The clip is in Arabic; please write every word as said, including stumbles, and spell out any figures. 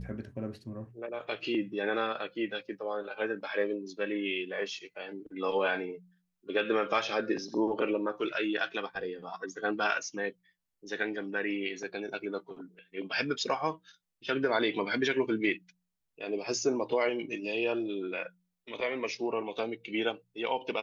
تحب تاكلها باستمرار؟ لا لا اكيد، يعني انا اكيد اكيد طبعا الاكلات البحريه بالنسبه لي العشق، فاهم اللي هو يعني بجد ما ينفعش اعدي اسبوع غير لما اكل اي اكله بحريه بقى، اذا كان بقى اسماك، اذا كان جمبري، اذا كان الاكل ده كله يعني. وبحب بصراحه، مش هكدب عليك ما بحبش اكله في البيت. يعني بحس المطاعم اللي هي ال- المطاعم المشهوره، المطاعم الكبيره، هي اه بتبقى